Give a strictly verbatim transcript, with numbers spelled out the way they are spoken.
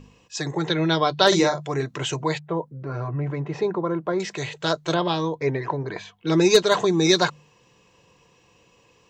se encuentra en una batalla por el presupuesto de dos mil veinticinco para el país que está trabado en el Congreso. La medida trajo inmediatas